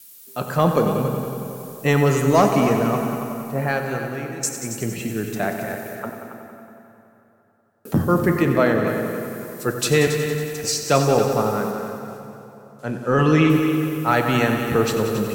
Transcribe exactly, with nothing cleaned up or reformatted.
a company, and was lucky enough to have the latest in computer tech. Perfect environment for Tim to stumble upon an early I B M personal computer.